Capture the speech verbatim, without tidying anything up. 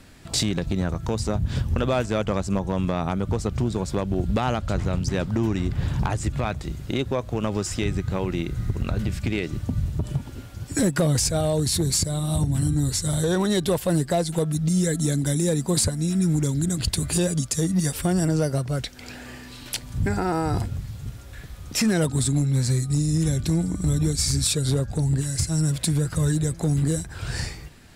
lakini akakosa. Kuna baadhi ya watu wakasema kwamba amekosa tuzo kwa sababu baraka za Mzee Abduli azipati. Hii kwako unavyosikia hizi kauli unajifikiriaje? Ikawa sawa usiwe sawa, maneno sawa. Yeye mwenyewe tu afanye kazi kwa bidii, ajiangalia alikosa nini, muda mwingine ukitokea jitahidi afanye, anaweza akapata. Na sina la kuzungumza zaidi, ila tu unajua sisi tushazoea kuongea sana vitu vya kawaida kuongea.